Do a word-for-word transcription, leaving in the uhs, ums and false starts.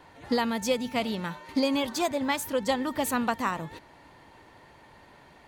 La magia di Karima, l'energia del maestro Gianluca Sambataro,